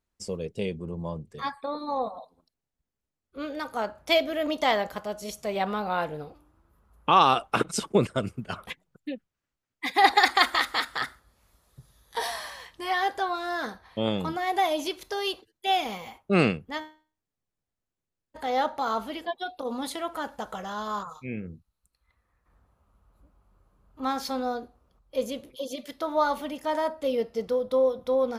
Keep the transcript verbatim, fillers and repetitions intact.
それ、テーブルマウンテン。あと、んなんかテーブルみたいな形した山があるの。ああ、あ、そうなんだ。で、あとは、うん。この間エジプト行って、うん。なんかやっぱアフリカちょっと面白かったから、うん。まあその、エジプ、エジプトもアフリカだって言ってどう、どう、どうな